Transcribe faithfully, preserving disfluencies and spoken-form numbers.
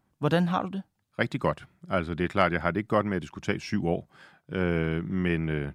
Hvordan har du det? Rigtig godt. Altså det er klart, jeg har det ikke godt med, at det skulle tage syv år, øh, men øh,